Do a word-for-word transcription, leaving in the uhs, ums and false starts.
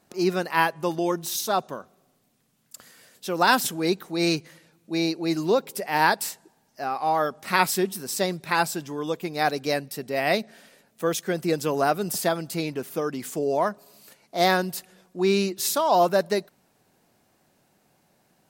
even at the Lord's Supper. So last week we we we looked at uh, our passage, the same passage we're looking at again today, First Corinthians eleven, seventeen to thirty-four, and we saw that the